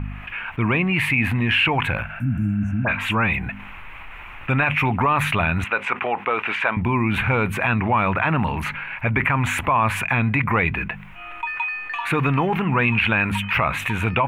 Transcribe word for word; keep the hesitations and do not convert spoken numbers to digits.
The rainy season is shorter, less rain. The natural grasslands that support both the Samburu's herds and wild animals have become sparse and degraded. So the Northern Rangelands Trust is adopting